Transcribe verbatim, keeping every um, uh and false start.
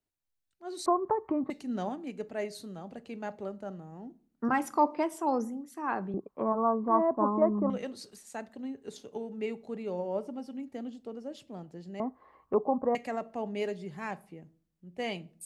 Mas o sol não tá quente aqui não, amiga, para isso não, para queimar a planta não. Mas qualquer solzinho, sabe? Elas já É, porque é aquilo, estão. eu, não- você sabe que eu, não, eu sou meio curiosa, mas eu não entendo de todas as plantas, né? Eu comprei aquela palmeira de ráfia, não tem?